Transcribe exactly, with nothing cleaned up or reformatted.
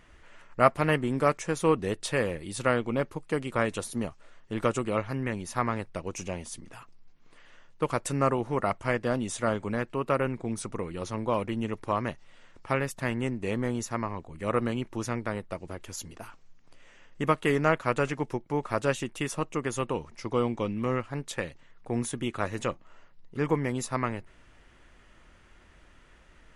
라판의 민가 최소 네 채에 이스라엘군의 폭격이 가해졌으며 일가족 열한 명이 사망했다고 주장했습니다. 또 같은 날 오후 라파에 대한 이스라엘군의 또 다른 공습으로 여성과 어린이를 포함해 팔레스타인인 네 명이 사망하고 여러 명이 부상당했다고 밝혔습니다. 이 밖에 이날 가자지구 북부 가자시티 서쪽에서도 주거용 건물 한 채에 공습이 가해져 일곱 명이 사망했다.